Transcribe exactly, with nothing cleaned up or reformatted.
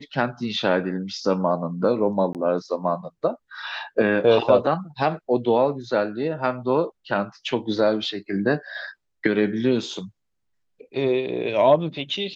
kent inşa edilmiş zamanında, Romalılar zamanında. Ee, Evet abi. havadan hem o doğal güzelliği hem de o kenti çok güzel bir şekilde görebiliyorsun. Ee, abi peki